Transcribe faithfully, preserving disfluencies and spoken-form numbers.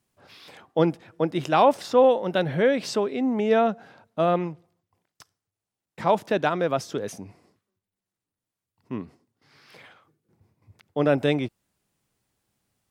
Und, und ich laufe so und dann höre ich so in mir, ähm, kauft der Dame was zu essen. Hm. Und dann denke ich,